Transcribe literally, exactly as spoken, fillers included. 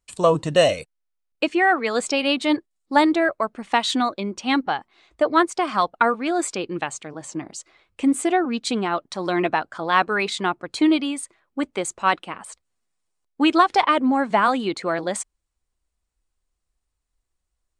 flow today. If you're a real estate agent, lender, or professional in Tampa that wants to help our real estate investor listeners, consider reaching out to learn about collaboration opportunities with this podcast. We'd love to add more value to our listeners.